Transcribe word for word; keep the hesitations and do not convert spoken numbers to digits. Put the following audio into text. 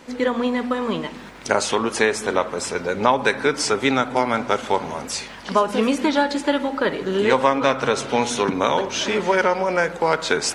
Inspiră mâine, poi mâine. Dar soluția este la P S D. N-au decât să vină cu oameni performanți. V-au trimis deja aceste revocări. Le... Eu v-am dat răspunsul meu și voi rămâne cu acesta.